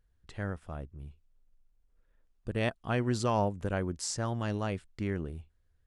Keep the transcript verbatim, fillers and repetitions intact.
terrified me. But I resolved that I would sell my life dearly